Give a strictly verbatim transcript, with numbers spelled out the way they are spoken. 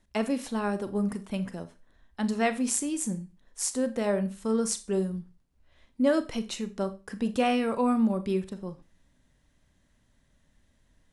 Every flower that one could think of, and of every season, stood there in fullest bloom. No picture book could be gayer or more beautiful.